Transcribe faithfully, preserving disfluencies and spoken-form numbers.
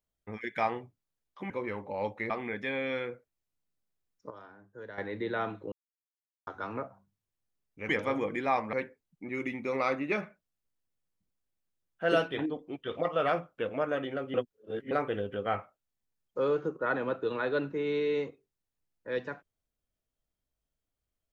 hơi căng, không có hiệu có cái căng nữa chứ. Và thời đại này đi làm cũng căng đó. Để biết vài bữa đi làm là dự định tương lai gì chứ, hay là tiếp tục trước mắt là đang trước mắt là định làm gì, đi làm cái nữa trước à? Ừ, thực ra nếu mà tương lai gần thì chắc